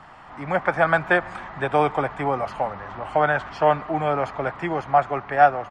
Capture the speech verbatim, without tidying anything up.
Y muy especialmente de todo el colectivo de los jóvenes. Los jóvenes son uno de los colectivos más golpeados